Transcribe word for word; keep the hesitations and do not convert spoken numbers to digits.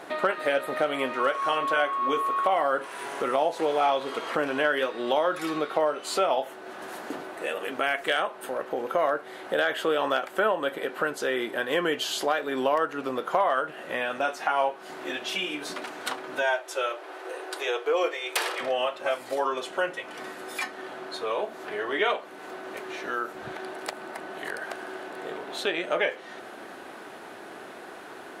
print head from coming in direct contact with the card, but it also allows it to print an area larger than the card itself. Okay, let me back out before I pull the card. It actually, on that film, it prints a an image slightly larger than the card, and that's how it achieves that uh, the ability you want to have borderless printing. So here we go. Make sure you're able to see. Okay.